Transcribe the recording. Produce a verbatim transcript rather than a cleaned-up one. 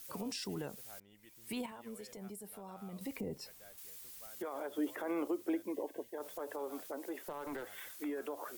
Grundschule. Wie haben sich denn diese Vorhaben entwickelt? Ja, also ich kann rückblickend auf das Jahr zwanzig zwanzig sagen, dass wir doch